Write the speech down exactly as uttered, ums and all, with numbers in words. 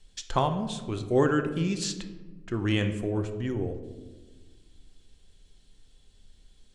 Thomas was ordered east to reinforce Buell.